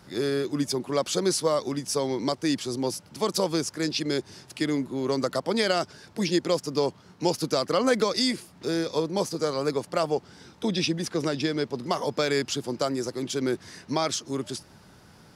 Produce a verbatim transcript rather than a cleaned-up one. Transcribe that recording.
ulicą Króla Przemysła, ulicą Matyi przez Most Dworcowy, skręcimy w kierunku Ronda Caponiera, później prosto do Mostu Teatralnego i od Mostu Teatralnego w prawo, tu gdzie się blisko znajdziemy, pod gmach Opery, przy fontannie zakończymy marsz uroczysty.